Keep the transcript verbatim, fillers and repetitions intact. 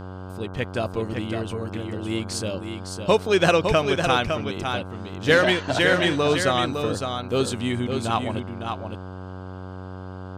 hopefully picked up over the years working in the league. So hopefully that'll come with time for me. Jeremy Jeremy Lauzon, for those of you who do not want to